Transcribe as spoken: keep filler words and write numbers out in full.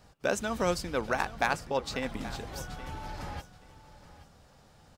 best known for hosting the Rat Basketball Championships.